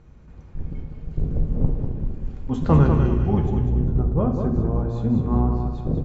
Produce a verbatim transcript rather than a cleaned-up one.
Установи будильник на двадцать два семнадцать.